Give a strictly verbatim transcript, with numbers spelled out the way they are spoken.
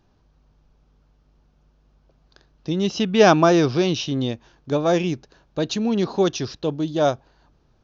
ты не себя моей женщине говорит почему не хочешь чтобы я